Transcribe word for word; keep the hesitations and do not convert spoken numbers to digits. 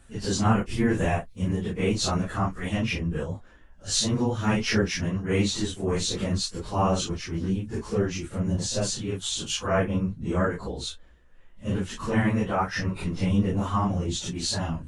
It does not appear that, in the debates on the Comprehension Bill, a single high churchman raised his voice against the clause which relieved the clergy from the necessity of subscribing the Articles, and of declaring the doctrine contained in the homilies to be sound.